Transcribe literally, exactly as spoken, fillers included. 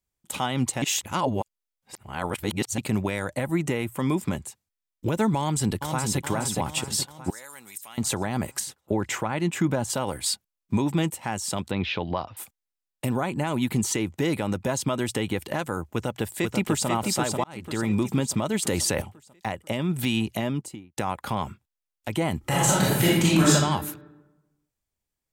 Time ten. Irish Vegas you can wear every day for movement. Whether mom's into classic dress watches, rare and refined ceramics, or tried and true bestsellers, Movement has something she'll love. And right now you can save big on the best Mother's Day gift ever with up to fifty percent off site-wide during Movement's Mother's Day sale at M V M T dot com. Again, that's up to fifty percent off.